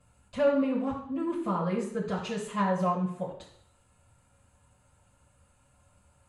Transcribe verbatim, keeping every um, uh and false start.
Tell me what new follies the Duchess has on foot.